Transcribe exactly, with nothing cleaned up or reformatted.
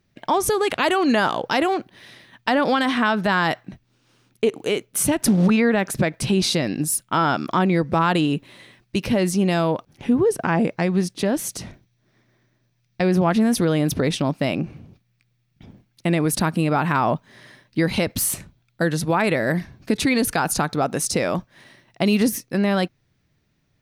Also, like, I don't know. I don't, I don't want to have that. It, it sets weird expectations um, on your body because, you know, who was I? I was just, I was watching this really inspirational thing and it was talking about how your hips are just wider. Katrina Scott's talked about this too. And you just, and they're like,